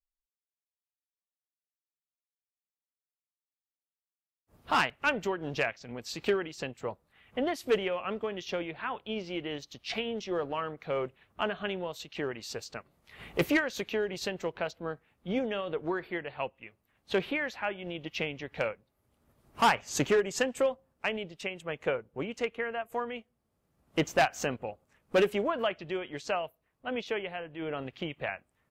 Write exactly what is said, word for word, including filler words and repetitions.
Hi, I'm Jordan Jackson with Security Central. In this video, I'm going to show you how easy it is to change your alarm code on a Honeywell security system. If you're a Security Central customer, you know that we're here to help you. So here's how you need to change your code. Hi, Security Central, I need to change my code. Will you take care of that for me? It's that simple. But if you would like to do it yourself, let me show you how to do it on the keypad.